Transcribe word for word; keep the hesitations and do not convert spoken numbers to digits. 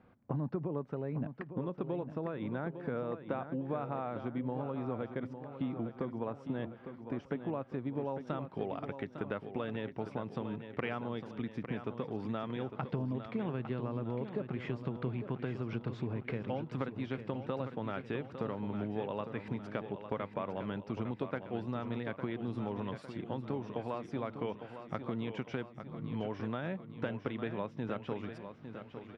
Ono to bolo celé inak. Ono to bolo, ono to bolo celé inak. Tá úvaha, že by mohlo ísť o hackerský útok, vlastne tie špekulácie vyvolal sám Kollár, keď teda v pléne poslancom priamo explicitne toto oznámil. A to on odkiaľ vedel, alebo odkiaľ prišiel s touto hypotézou, že to sú hackeri? On tvrdí, že v tom telefonáte, v ktorom mu volala technická podpora parlamentu, že mu to tak oznámili ako jednu z možností. On to už ohlásil ako, ako niečo, čo je možné. Ten príbeh vlastne začal žiť.